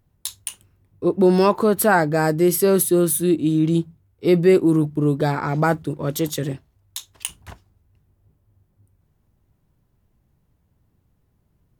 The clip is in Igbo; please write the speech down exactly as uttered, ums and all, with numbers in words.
Okpomọkụ taa ga-adị Celsius iri ebe urukpuru ga-agbatu ọchịchịrị.